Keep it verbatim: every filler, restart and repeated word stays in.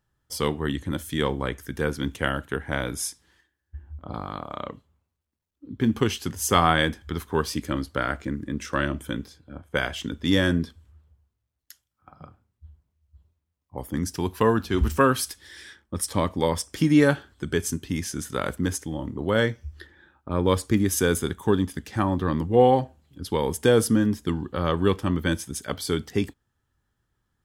So where you kind of feel like the Desmond character has uh, been pushed to the side, but of course he comes back in, in triumphant uh, fashion at the end. Uh, all things to look forward to. But first, let's talk Lostpedia, the bits and pieces that I've missed along the way. Uh, Lostpedia says that according to the calendar on the wall, as well as Desmond, the uh, real-time events of this episode take